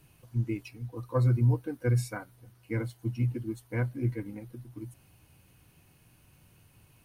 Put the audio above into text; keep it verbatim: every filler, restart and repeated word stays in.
Invece, qualcosa di molto interessante, che era sfuggito ai due esperti del gabinetto di polizia.